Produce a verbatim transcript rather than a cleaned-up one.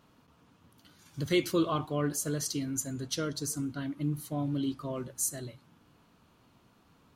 The faithful are called Celestians and the church is sometimes informally called Celle.